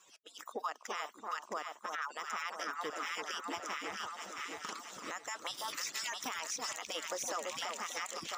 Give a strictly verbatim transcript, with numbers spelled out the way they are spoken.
มีขวดค่ะขวดขวดเปล่านะคะ หนึ่งจุดห้า ลิตรนะคะแล้วก็มีกระชายชาเด็กผสมนะคะ